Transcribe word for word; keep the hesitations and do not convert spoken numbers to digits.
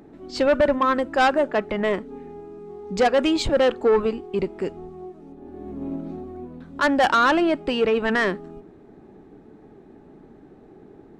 சிவபெருமானுக்காக கட்டின ஜெகதீஸ்வரர் கோவில் இருக்கு. அந்த ஆலயத்து இறைவனை